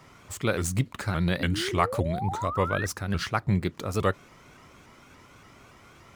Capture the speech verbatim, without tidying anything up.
Es gibt keine Entschlackung im Körper, weil es keine Schlacken gibt. Also da